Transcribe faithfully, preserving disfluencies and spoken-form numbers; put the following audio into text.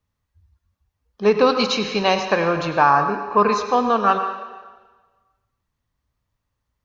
Le dodici finestre ogivali corrispondono al